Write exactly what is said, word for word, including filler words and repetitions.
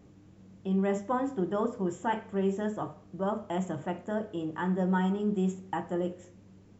in response to those who cite races of birth as a factor in undermining these athletes